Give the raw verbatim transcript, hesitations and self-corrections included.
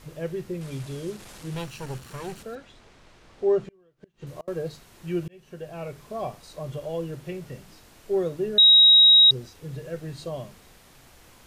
everything we do, we make sure to pray first. Or if you were a Christian artist, you would make sure to add a cross onto all your paintings, or a lyric into every song.